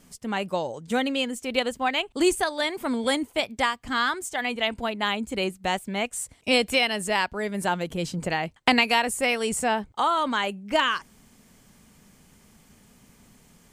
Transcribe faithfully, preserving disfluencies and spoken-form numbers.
to my goal. Joining me in the studio this morning, Lisa Lynn from lynn fit dot com, Star ninety-nine point nine, today's best mix. It's Anna Zapp. Raven's on vacation today. And I gotta say, Lisa, oh my God.